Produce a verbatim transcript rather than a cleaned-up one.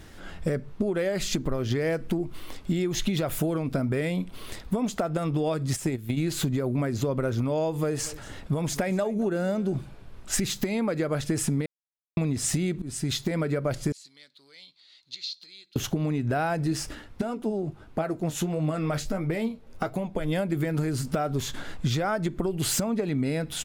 É, por este projeto e os que já foram também. Vamos estar dando ordem de serviço de algumas obras novas, vamos estar inaugurando sistema de abastecimento em municípios, sistema de abastecimento em distritos, comunidades, tanto para o consumo humano, mas também acompanhando e vendo resultados já de produção de alimentos.